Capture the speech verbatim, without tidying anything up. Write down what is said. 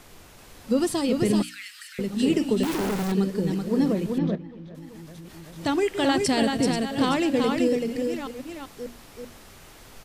விவசாய பெருமக்களுக்கு ஈடு கொடுத்து நமக்கு நமக்கு உணவளிக்கின்றனர். தமிழ் கலாச்சாரத்தில் காளைகளுக்கு